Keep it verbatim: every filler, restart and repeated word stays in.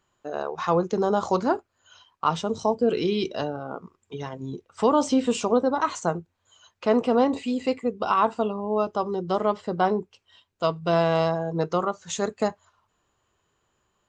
آه، وحاولت ان انا اخدها عشان خاطر ايه، آه، يعني فرصي في الشغل تبقى احسن. كان كمان في فكرة بقى، عارفة اللي هو طب نتدرب في بنك، طب آه، نتدرب في شركة.